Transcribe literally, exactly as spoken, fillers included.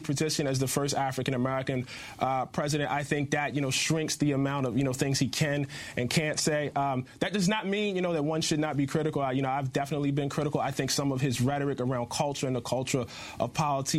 position as the first African-American uh, president. I think that, you know, shrinks the amount of, you know, things he can and can't say. Um, that does not mean, you know, that one should not be critical. I, you know, I've definitely been critical. I think some of his rhetoric around culture and the culture of politics